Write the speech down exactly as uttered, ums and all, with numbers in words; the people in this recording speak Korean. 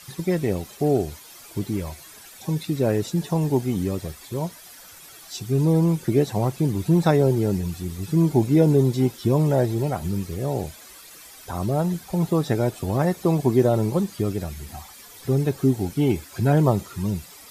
소개되었고 곧이어 청취자의 신청곡이 이어졌죠. 지금은 그게 정확히 무슨 사연이었는지 무슨 곡이었는지 기억나지는 않는데요. 다만 평소 제가 좋아했던 곡이라는 건 기억이 납니다. 그런데 그 곡이 그날만큼은